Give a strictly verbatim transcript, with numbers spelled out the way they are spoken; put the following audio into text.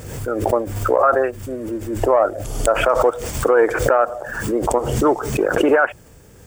în contoare individuale. Așa a fost proiectat din construcție. Chiriaș